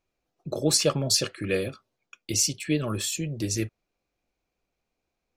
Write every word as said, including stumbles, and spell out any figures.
Grossièrement circulaire, est située dans le sud des Hébrides.